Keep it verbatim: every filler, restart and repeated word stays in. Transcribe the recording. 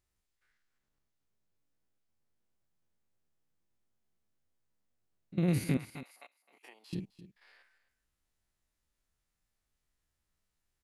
Uhum. Entendi.